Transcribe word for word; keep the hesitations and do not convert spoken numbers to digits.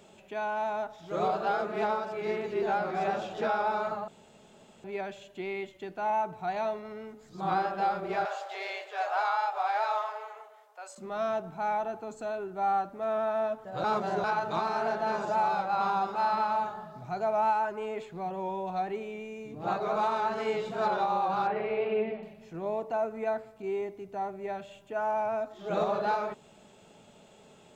श्रोतव्यश्चेतितव्यश्च व्यश्चेष्टता भयम् स्मर्तव्यश्चेष्टता भयम् तस्माद् भारत सर्वात्मा तस्माद् भारत सर्वात्मा भगवानेश्वरो हरि भगवानेश्वरो हरि श्रोतव्यः कीर्तितव्यश्च श्रोतव्य